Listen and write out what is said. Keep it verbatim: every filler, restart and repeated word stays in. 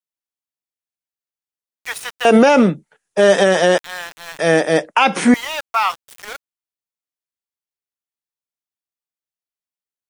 que c'était même euh, euh, euh, euh, appuyé par Dieu.